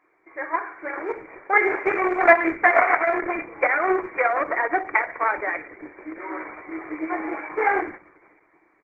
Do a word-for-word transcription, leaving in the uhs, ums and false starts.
Please. We're just giving you a respect on his down skills as a pet project.